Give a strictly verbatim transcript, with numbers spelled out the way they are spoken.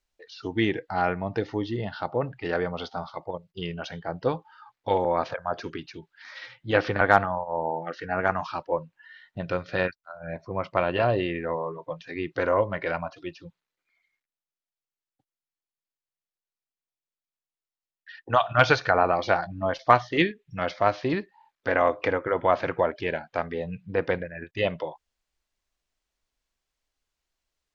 subir al Monte Fuji en Japón, que ya habíamos estado en Japón y nos encantó, o hacer Machu Picchu. Y al final ganó, al final ganó Japón. Entonces eh, fuimos para allá y lo, lo conseguí, pero me queda Machu Picchu. No, no es escalada, o sea, no es fácil, no es fácil, pero creo que lo puede hacer cualquiera. También depende del tiempo.